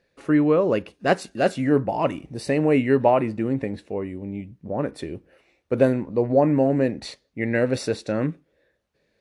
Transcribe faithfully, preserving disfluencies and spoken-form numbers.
free will, like that's that's your body. The same way your body's doing things for you when you want it to. But then the one moment your nervous system